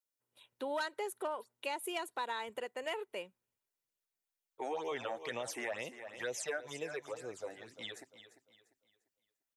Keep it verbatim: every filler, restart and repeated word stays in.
¿Tú antes qué hacías para entretenerte? Uy, no, que no hacía, ¿eh? Yo hacía miles de cosas, o sea, yo, y yo sí,